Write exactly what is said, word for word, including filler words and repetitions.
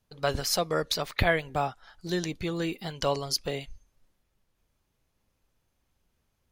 It is surrounded by the suburbs of Caringbah, Lilliepilly and Dolans Bay.